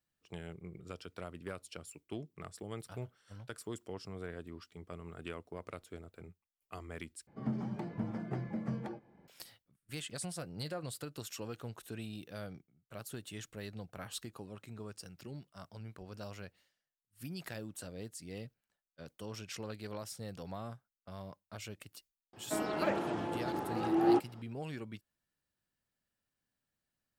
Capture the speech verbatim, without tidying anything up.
začať tráviť viac času tu, na Slovensku, aha, aha. tak svoju spoločnosť riadi už tým pádom na diaľku a pracuje na ten americký. Vieš, ja som sa nedávno stretol s človekom, ktorý e, pracuje tiež pre jedno pražské coworkingové centrum a on mi povedal, že vynikajúca vec je e, to, že človek je vlastne doma a, a že keď že sú ľudia, ktorí aj keď by mohli robiť